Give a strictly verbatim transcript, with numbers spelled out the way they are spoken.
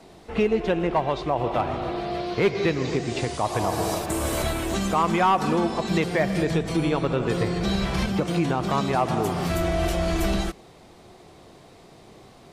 अकेले चलने का हौसला होता है, एक दिन उनके पीछे काफिला होगा। कामयाब लोग अपने फैसले से दुनिया बदल देते हैं, जबकि नाकामयाब लोग